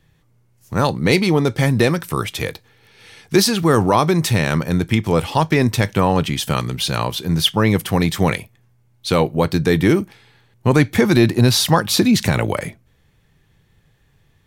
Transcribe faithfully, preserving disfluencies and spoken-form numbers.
Well, maybe when the pandemic first hit. This is where Robin Tam and the people at Hop-In Technologies found themselves in the spring of twenty twenty. So what did they do? Well, they pivoted in a smart cities kind of way.